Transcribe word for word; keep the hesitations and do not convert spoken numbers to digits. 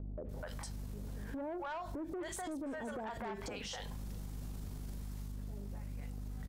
But, well, this is prison adaptation.